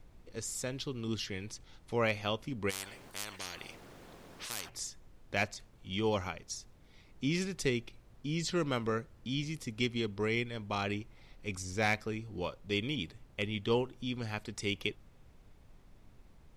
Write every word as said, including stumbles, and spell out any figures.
essential nutrients for a healthy brain and body. Heights. That's your Heights. Easy to take, easy to remember, easy to give your brain and body exactly what they need. And you don't even have to take it